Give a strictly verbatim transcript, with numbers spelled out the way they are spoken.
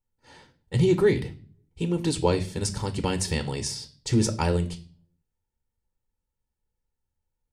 And he agreed. He moved his wife and his concubines' families to his island